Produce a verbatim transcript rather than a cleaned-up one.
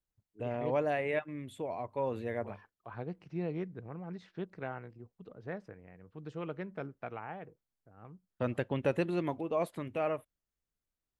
دي ده حاجات ولا ايام سوق عكاظ يا جدع. وح... وحاجات كتيره جدا، وانا ما عنديش فكره عن اليخوت اساسا، يعني المفروض ده شغلك انت، انت اللي عارف. تمام. فانت كنت هتبذل مجهود اصلا تعرف